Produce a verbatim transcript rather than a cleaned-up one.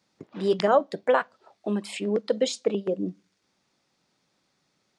Wie gau teplak om it fjoer te bestriden.